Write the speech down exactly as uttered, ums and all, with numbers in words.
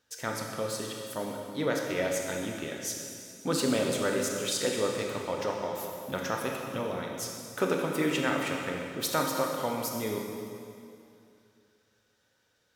discounted postage from U S P S and U P S. Once your mail is ready, just schedule a pick-up or drop-off. No traffic, no lines. Cut the confusion out of shopping with Stamps dot com's new